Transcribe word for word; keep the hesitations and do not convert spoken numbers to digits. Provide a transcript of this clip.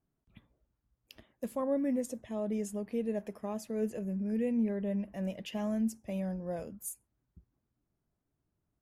The former municipality is located at the crossroads of the Muiden-Jurden and the Achallens-Payerne roads.